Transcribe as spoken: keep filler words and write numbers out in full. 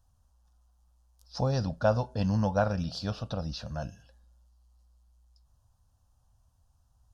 Fue educado en un hogar religioso tradicional.